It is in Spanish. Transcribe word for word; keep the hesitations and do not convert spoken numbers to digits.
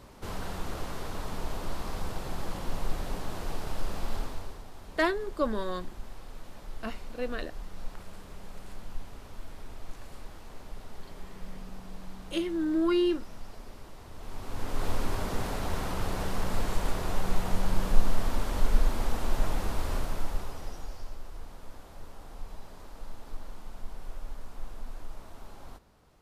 Tan como... Ay, re mala. Es muy...